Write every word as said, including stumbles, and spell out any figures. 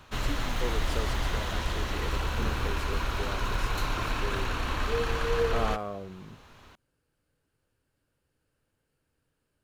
COVID cells is going to actually be able to interface with Galactus. Um,